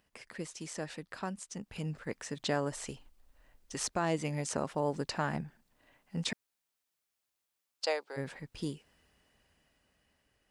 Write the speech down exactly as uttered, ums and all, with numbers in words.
Christy suffered constant pinpricks of jealousy, despising herself all the time, and trying to disturb her of her peace.